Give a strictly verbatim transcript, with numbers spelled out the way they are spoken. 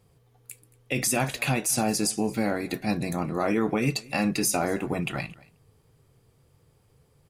Exact kite sizes will vary depending on rider weight and desired wind rain.